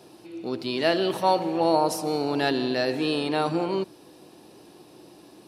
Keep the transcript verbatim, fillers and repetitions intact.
قتل الخراصون الذين هم